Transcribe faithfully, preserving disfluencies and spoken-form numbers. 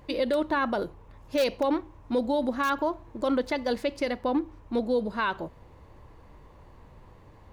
e dow tabal he pom mo goobu haako gondo caggal feccere pom mo goobu haako